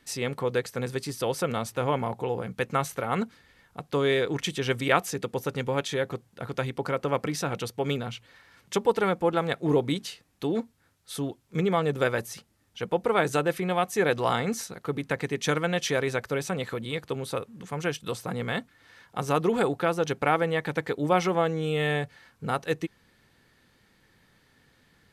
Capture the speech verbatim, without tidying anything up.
C M Codex, ten je z dvetisícosemnásť a má okolo pätnásť strán. A to je určite, že viac, je to podstatne bohatšie ako, ako tá Hippokratová prísaha, čo spomínaš. Čo potrebujeme podľa mňa urobiť tu, sú minimálne dve veci. Že poprvé je zadefinovať si red lines, akoby také tie červené čiary, za ktoré sa nechodí, a k tomu sa dúfam, že ešte dostaneme. A za druhé ukázať, že práve nejaké také uvažovanie nad etikou